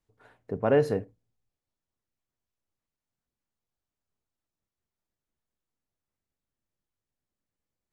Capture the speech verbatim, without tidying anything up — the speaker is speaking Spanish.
¿Te parece?